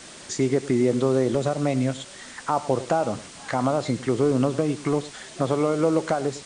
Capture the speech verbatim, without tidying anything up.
sigue pidiendo de los armenios, aportaron cámaras incluso de unos vehículos, no solo de los locales,